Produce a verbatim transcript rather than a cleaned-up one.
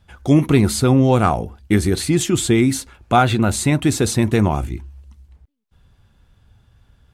Compreensão oral. Exercício seis, página cento e sessenta e nove.